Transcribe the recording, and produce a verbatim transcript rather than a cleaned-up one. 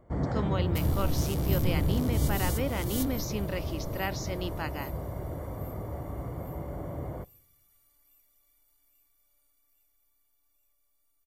Como el mejor sitio de anime para ver anime sin registrarse ni pagar.